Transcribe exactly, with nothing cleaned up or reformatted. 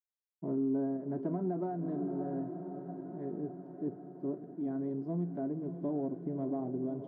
وال- نتمنى بقى إن ال... الت- الت- يعني نظام التعليم يتطور فيما بعد بقى إن